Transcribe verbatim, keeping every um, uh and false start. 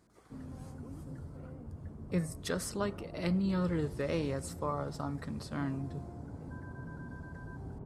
It's just like any other day as far as I'm concerned.